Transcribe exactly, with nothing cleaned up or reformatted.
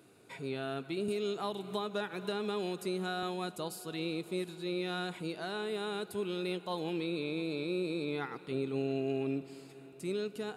أحيا به الأرض بعد موتها وتصريف الرياح آيات لقوم يعقلون. تلك